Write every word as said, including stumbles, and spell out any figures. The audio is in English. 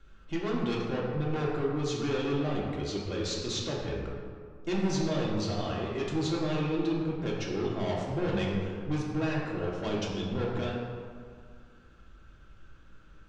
He wondered what Minorca was really like as a place to stop in. In his mind's eye, it was an island in perpetual half-mourning, with black or white Minorca